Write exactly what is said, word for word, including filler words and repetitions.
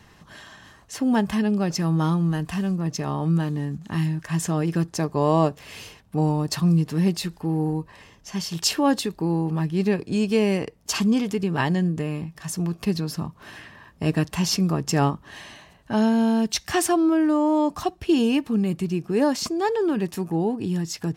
속만 타는 거죠. 마음만 타는 거죠. 엄마는 아유 가서 이것저것 뭐 정리도 해주고 사실 치워주고 막 이래, 이게 잔일들이 많은데 가서 못해줘서 애가 타신 거죠. 아, 축하 선물로 커피 보내드리고요. 신나는 노래 두 곡 이어지거든요.